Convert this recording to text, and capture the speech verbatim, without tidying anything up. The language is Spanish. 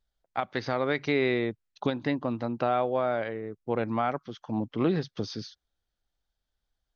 A pesar de que cuenten con tanta agua eh, por el mar, pues como tú lo dices, pues es